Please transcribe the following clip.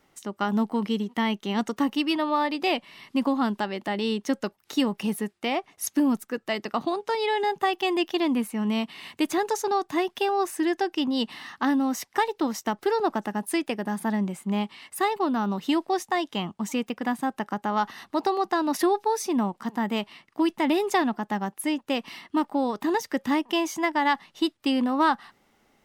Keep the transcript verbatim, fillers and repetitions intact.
とかノコギリ体験、あと焚き火の周りで、ね、ご飯食べたり、ちょっと木を削ってスプーンを作ったりとか、本当にいろいろな体験できるんですよね。でちゃんとその体験をするときにあのしっかりとしたプロの方がついてくださるんですね。最後のあの火起こし体験教えてくださった方はもともとあの消防士の方で、こういったレンジャーの方がついて、まあ、こう楽しく体験しながら、火っていうのは